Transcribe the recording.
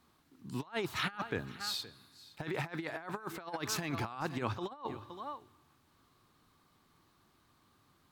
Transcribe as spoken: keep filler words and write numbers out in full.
life happens. Have you, have you ever felt like saying, God, you know, hello, hello.